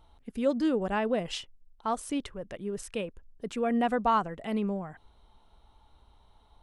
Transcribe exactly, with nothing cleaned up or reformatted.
If you'll do what I wish, I'll see to it that you escape, that you are never bothered any more."